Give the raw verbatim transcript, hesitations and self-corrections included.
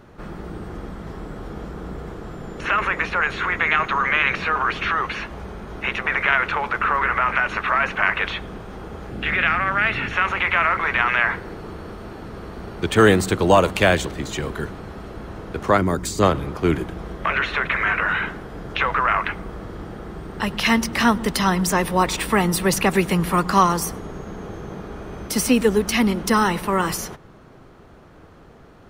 Sounds like they started sweeping out the remaining Cerberus troops. Hate to be the guy who told the Krogan about that surprise package. Did you get out all right? Sounds like it got ugly down there. The Turians took a lot of casualties, Joker. The Primarch's son included. Understood, Commander. Joker out. I can't count the times I've watched friends risk everything for a cause. To see the Lieutenant die for us.